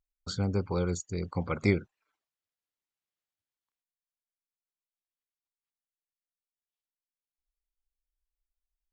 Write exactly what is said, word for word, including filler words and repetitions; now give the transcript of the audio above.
emocionante poder este, compartir.